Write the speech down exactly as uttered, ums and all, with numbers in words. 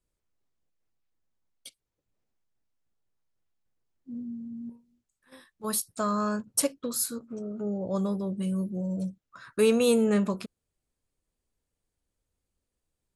음, 멋있다. 책도 쓰고, 언어도 배우고, 의미 있는 버킷.